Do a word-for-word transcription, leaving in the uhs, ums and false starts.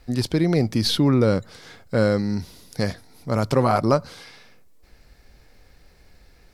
gli esperimenti sul... Um, eh, ora a trovarla...